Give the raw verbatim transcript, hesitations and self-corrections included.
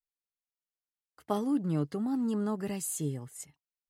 К полудню туман немного рассеялся.